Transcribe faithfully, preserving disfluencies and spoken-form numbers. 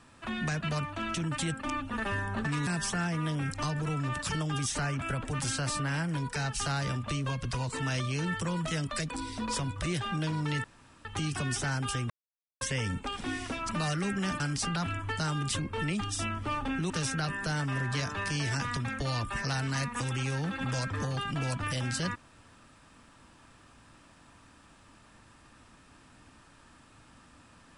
បែបបទជនជាតិមានការផ្សាយនិងអប់រំក្នុងវិស័យព្រះពុទ្ធសាសនានិងការផ្សាយអំពីវប្បធម៌ខ្មែរយើងព្រមទាំងកិច្ចសម្ភាសន៍និងនីតិកម្សាន្តផ្សេងៗបើលោកអ្នកបានស្ដាប់តាមវិទ្យុនេះលោកទៅស្ដាប់តាមរយៈគេហទំព័រ planet audio dot org dot n z